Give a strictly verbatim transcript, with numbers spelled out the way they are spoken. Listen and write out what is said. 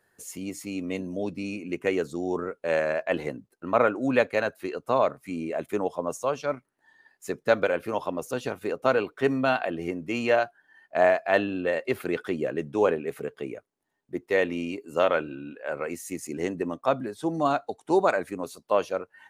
السيسي من مودي لكي يزور الهند. المرة الأولى كانت في إطار في ألفين وخمسة عشر سبتمبر ألفين وخمسة عشر في إطار القمة الهندية الإفريقية للدول الإفريقية. بالتالي زار الرئيس السيسي الهند من قبل، ثم أكتوبر ألفين وستة عشر